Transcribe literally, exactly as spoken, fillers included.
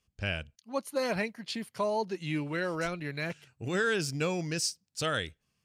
pad. What's that handkerchief called that you wear around your neck? Where is no miss? Sorry.